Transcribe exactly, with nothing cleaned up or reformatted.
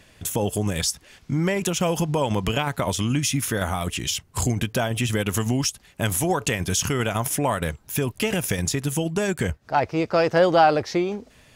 Het vogelnest. Metershoge bomen braken als luciferhoutjes. Groentetuintjes werden verwoest en voortenten scheurden aan flarden. Veel caravans zitten vol deuken. Kijk, hier kan je het heel duidelijk zien.